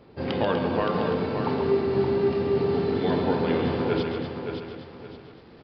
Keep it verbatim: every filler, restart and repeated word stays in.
Part of the park, more importantly, this is